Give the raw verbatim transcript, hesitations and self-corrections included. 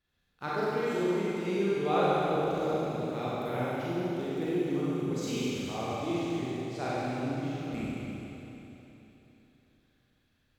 اگر تُہۍ ضروٗری تیٖل دُعا دِنہٕ باپتھ اکھ اِنتخاب کران چھِو، تیٚلہِ کٔرِو یِہُنٛد ؤسیع اِنتِخاب پیش کٔرِتھ سارنٕے ہٕنٛدۍ نِش اپیل۔